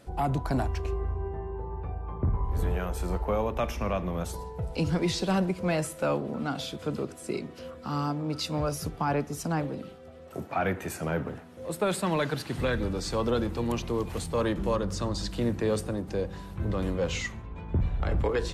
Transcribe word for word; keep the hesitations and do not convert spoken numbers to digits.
Adu Kanački. Izvinjavam se, za koje je ovo tačno radno mesto? Ima više radnih mesta u našoj produkciji, a mi ćemo vas upariti sa najboljim. Upariti sa najboljim? Ostaje samo lekarski pregled da se odradi, to možete u ovoj prostoriji pored, samo se skinite i ostanite u donjem vešu. Aj, poveći.